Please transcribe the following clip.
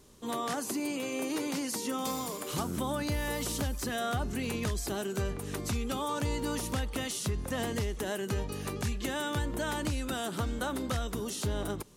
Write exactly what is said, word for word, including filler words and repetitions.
عزیز جان هوای عشرت ابری و سرده تیناری دوش بکش دل درده دیگه من تنی به همدم بگوشم